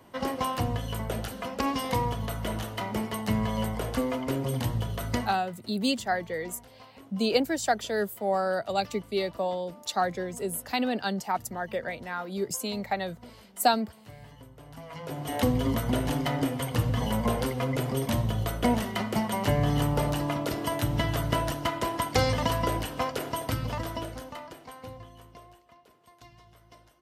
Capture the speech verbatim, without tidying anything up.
Of E V chargers. The infrastructure for electric vehicle chargers is kind of an untapped market right now. You're seeing kind of some